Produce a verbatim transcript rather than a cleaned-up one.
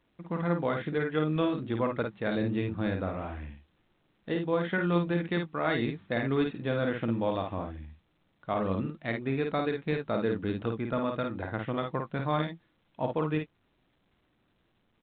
কোঠার বয়সীদের জন্য জীবনটা চ্যালেঞ্জিং হয়ে দাঁড়ায়। এই বয়সের লোকদেরকে প্রায় স্যান্ডউইচ জেনারেশন বলা হয়, কারণ একদিকে তাদেরকে তাদের বৃদ্ধ পিতামাতার দেখাশোনা করতে হয়, অপরদিকে